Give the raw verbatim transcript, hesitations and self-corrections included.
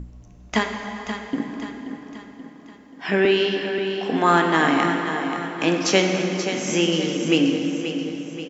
Hari Kumanaya, Enchen Z Ming.